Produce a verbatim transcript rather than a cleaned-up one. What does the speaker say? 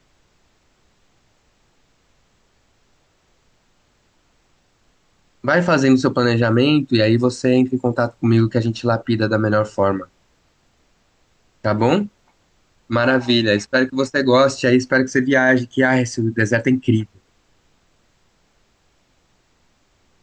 Vai fazendo seu planejamento e aí você entra em contato comigo que a gente lapida da melhor forma, tá bom? Maravilha. Espero que você goste aí, espero que você viaje, que ah, esse deserto é incrível.